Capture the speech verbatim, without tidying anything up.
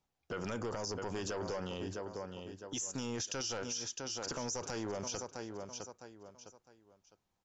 Pewnego razu powiedział do niej: istnieje jeszcze rzecz, którą zataiłem przed